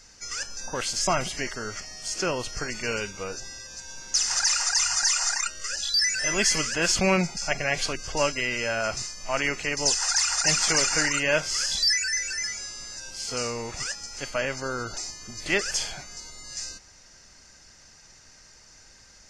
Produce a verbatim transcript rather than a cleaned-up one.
Of course, the Slime Speaker still is pretty good, but at least with this one, I can actually plug a uh, audio cable into a three D S. So if I ever get